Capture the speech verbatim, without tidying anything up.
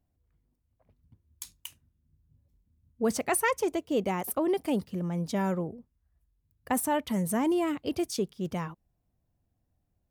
Wace ƙasa ce take da tsaunukan Kilimanjaro? Ƙasar Tanzania ita ce ke da